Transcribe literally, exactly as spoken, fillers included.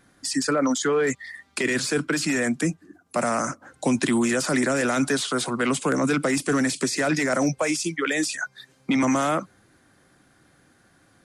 Hiciste el anuncio de querer ser presidente para contribuir a salir adelante, resolver los problemas del país, pero en especial llegar a un país sin violencia. Mi mamá